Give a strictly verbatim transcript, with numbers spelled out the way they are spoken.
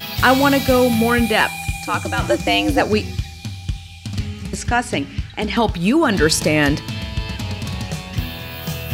I want to go more in depth, talk about the things that we discussing and help you understand